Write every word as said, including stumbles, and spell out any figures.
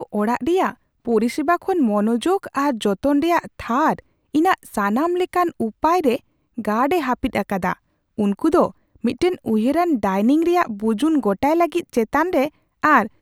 ᱚᱲᱟᱜ ᱨᱮᱭᱟᱜ ᱯᱚᱨᱤᱥᱮᱵᱟ ᱠᱷᱚᱱ ᱢᱚᱱᱚᱡᱳᱜ ᱟᱨ ᱡᱚᱛᱚᱱ ᱨᱮᱭᱟᱜ ᱛᱷᱟᱨ ᱤᱧᱟᱹᱜ ᱥᱟᱱᱟᱢ ᱞᱮᱠᱟᱱ ᱩᱯᱟᱹᱭ ᱨᱮ ᱜᱟᱨᱰ ᱮ ᱦᱟᱹᱯᱤᱫ ᱟᱠᱟᱫᱟ ᱾ ᱩᱱᱠᱩ ᱫᱚ ᱢᱤᱫᱴᱟᱝ ᱩᱭᱦᱟᱹᱨᱟᱱ ᱰᱟᱭᱱᱤᱝ ᱨᱮᱭᱟᱜ ᱵᱩᱡᱩᱱ ᱜᱚᱴᱟᱭ ᱞᱟᱹᱜᱤᱫ ᱪᱮᱛᱟᱱ ᱨᱮ ᱟᱨ